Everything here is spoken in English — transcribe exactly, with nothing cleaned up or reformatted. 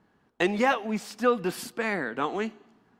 And yet we still despair, don't we?